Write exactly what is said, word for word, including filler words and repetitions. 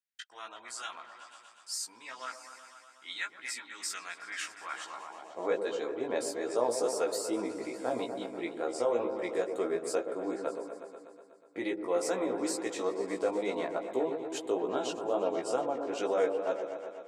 Клановый замок. Смело. Я приземлился на крышу башни. В это же время связался со всеми грехами и приказал им приготовиться к выходу. Перед глазами выскочило уведомление о том, что в наш клановый замок желают от...